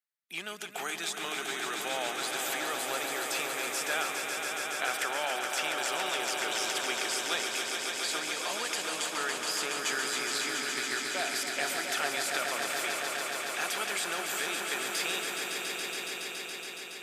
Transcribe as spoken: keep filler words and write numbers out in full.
You know, the greatest motivator of all is the fear of letting your teammates down. After all, a team is only as good as its weakest link. So you owe it to those wearing the same jersey as you to be your best every time you step on the field. That's why there's no faith in the team.